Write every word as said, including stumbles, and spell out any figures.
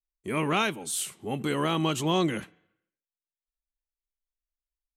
Your rivals won't be around much longer.